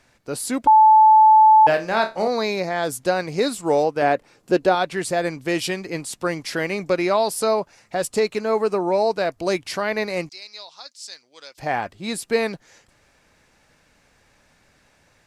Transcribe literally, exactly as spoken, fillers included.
the super that not only has done his role that the Dodgers had envisioned in spring training, but he also has taken over the role that Blake Treinen and Daniel Hudson would have had. He's been